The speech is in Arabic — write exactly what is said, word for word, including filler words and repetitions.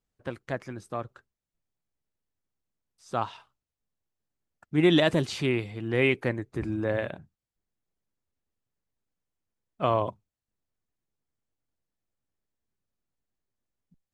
قتل كاتلين ستارك. صح. مين اللي قتل شيه اللي هي كانت ال اه